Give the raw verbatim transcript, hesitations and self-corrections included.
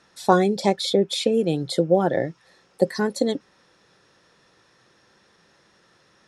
Fine-textured shading to water, the continent